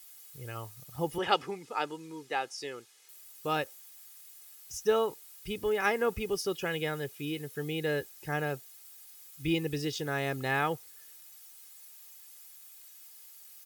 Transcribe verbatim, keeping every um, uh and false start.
You know, hopefully I'll be, I'll be moved out soon. But still, people, I know people still trying to get on their feet. And for me to kind of be in the position I am now,